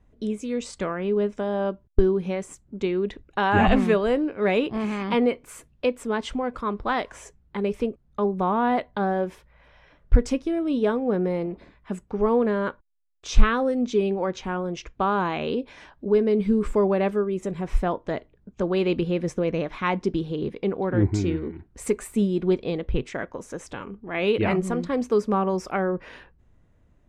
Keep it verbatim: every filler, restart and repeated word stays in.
easier story with a boo hiss dude uh yeah. villain, right? Mm-hmm. And it's it's much more complex. And I think a lot of particularly young women have grown up challenging or challenged by women who, for whatever reason, have felt that the way they behave is the way they have had to behave in order mm-hmm. to succeed within a patriarchal system, right? Yeah. And sometimes those models are